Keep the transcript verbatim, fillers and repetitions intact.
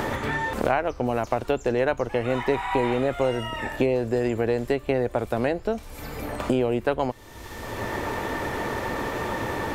Claro, como la parte hotelera, porque hay gente que viene por, que de diferentes que departamentos y ahorita como